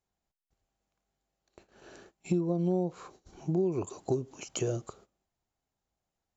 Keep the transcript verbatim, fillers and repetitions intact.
иванов боже какой пустяк